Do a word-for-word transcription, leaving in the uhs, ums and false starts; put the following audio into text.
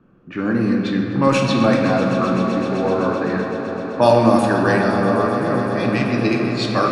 journey into promotions you might not have heard of before, or they had fallen off your radar, or you know, hey, maybe they spark